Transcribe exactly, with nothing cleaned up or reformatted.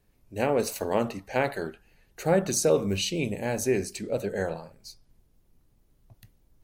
now as Ferranti Packard tried to sell the machine as is to other airlines.